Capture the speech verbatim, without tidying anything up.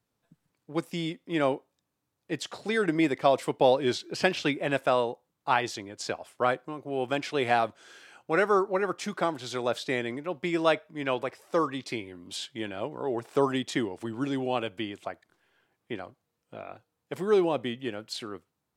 with the, you know, it's clear to me that college football is essentially N F L-izing itself, right? We'll eventually have whatever whatever two conferences are left standing. It'll be like, you know, like thirty teams, you know, or, or thirty-two if we really want to be like, you know, uh, if we really want to be, you know, sort of